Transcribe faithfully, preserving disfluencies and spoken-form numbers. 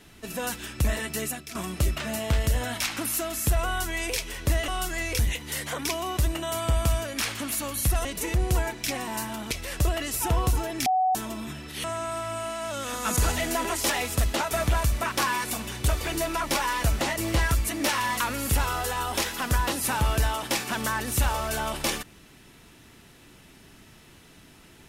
The better days are gonna get better. I'm so sorry, sorry, I'm moving on. I'm so sorry it didn't work out, but it's over now. I'm putting on my shades to cover up my eyes. I'm jumping in my ride, I'm heading out tonight. I'm solo, I'm riding solo, I'm riding solo.